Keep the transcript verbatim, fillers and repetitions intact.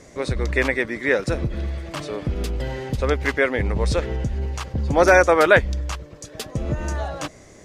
कसैको केही न केही बिग्रिहाल्छ सो सबै प्रिपेयरमा हिँड्नुपर्छ। मजा आयो तपाईँहरूलाई?